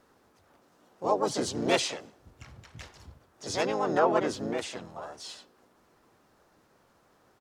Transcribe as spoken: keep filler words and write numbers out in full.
What was his mission? Does anyone know what his mission was?